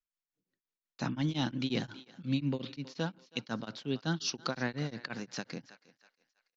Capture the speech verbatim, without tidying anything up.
Tamaina handia, min bortitza eta batzuetan sukarra ere ekar ditzake.